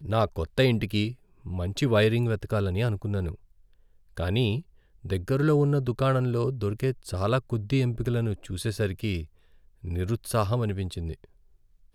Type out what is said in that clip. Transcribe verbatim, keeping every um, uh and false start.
నా కొత్త ఇంటికి మంచి వైరింగ్ వెతకాలని అనుకున్నాను, కానీ దగ్గరలో ఉన్న దుకాణంలో దొరికే చాలా కొద్ది ఎంపికలను చూసేసరికి నిరుత్సాహమనిపించింది.